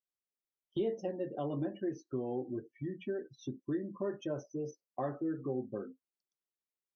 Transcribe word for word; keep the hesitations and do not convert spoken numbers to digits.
He attended elementary school with future Supreme Court Justice Arthur Goldberg.